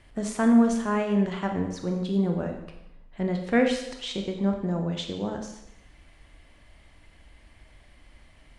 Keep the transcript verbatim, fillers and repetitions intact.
The sun was high in the heavens when Jean awoke, and at first she did not know where she was.